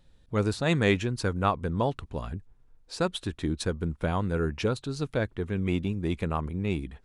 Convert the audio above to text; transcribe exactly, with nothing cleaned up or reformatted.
Where the same agents have not been multiplied, substitutes have been found that are just as effective in meeting the economic need.